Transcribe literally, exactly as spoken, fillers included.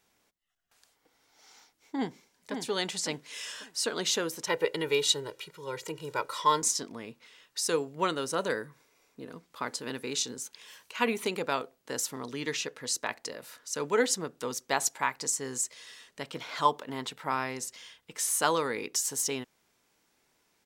Hmm. That's really interesting. Certainly shows the type of innovation that people are thinking about constantly. So one of those other, you know, parts of innovation is, how do you think about this from a leadership perspective? So what are some of those best practices that can help an enterprise accelerate sustainability?